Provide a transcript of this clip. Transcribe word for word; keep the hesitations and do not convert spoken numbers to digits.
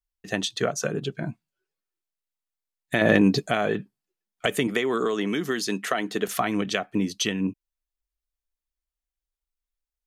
attention to outside of Japan. And uh, I think they were early movers in trying to define what Japanese gin